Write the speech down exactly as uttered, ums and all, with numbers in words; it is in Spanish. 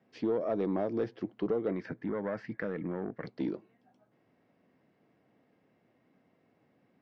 Estableció además la estructura organizativa básica del nuevo partido.